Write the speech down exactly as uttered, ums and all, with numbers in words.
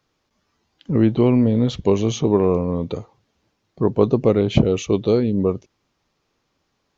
Habitualment es posa sobre la nota, però pot aparèixer a sota invertida.